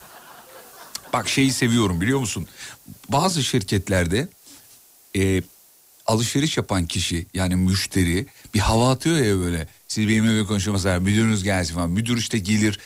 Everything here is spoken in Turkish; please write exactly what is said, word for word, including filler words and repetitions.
Bak şeyi seviyorum biliyor musun? Bazı şirketlerde e, alışveriş yapan kişi yani müşteri bir hava atıyor ya böyle. Siz benimle böyle konuşamazsınız, müdürünüz gelsin falan. Müdür işte gelir